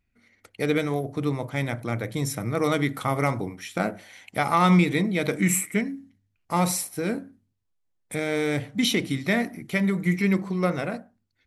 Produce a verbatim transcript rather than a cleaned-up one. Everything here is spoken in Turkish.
Ya da ben o okuduğum o kaynaklardaki insanlar ona bir kavram bulmuşlar. Ya amirin ya da üstün astı e, bir şekilde kendi gücünü kullanarak